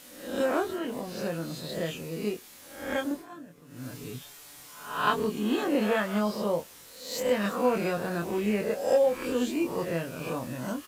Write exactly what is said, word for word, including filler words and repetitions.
Όσο λοιπόν θέλω να σας θέσω, γιατί πραγματικά με προβληματίζει. Από τη μία μεριά νιώθω στεναχώρια όταν απολύεται οποιοσδήποτε εργαζόμενο.